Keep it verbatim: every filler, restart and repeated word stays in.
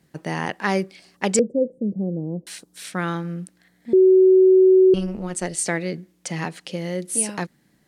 that. I I did take some time off from once I started to have kids. Yeah. I